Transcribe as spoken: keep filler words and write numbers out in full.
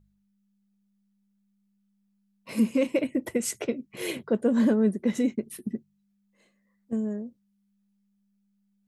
確かに。言葉は難しいですね。うん。